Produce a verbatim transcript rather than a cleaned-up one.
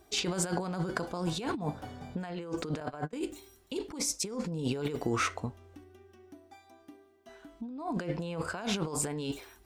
овечьего загона выкопал яму, налил туда воды и пустил в нее лягушку. Много дней ухаживал за ней,